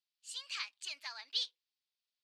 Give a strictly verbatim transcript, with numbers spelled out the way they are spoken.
星毯建造完毕。